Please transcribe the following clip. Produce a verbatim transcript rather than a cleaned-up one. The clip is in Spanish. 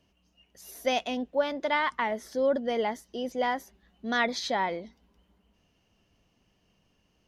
Se encuentra al sur de las Islas Marshall.